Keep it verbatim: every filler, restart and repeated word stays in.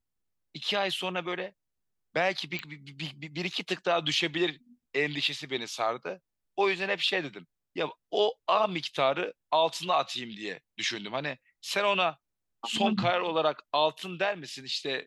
iki ay sonra böyle belki bir, bir, bir, bir, bir iki tık daha düşebilir endişesi beni sardı. O yüzden hep şey dedim. Ya o A miktarı altına atayım diye düşündüm. Hani sen ona son Anladım. karar olarak altın der misin? İşte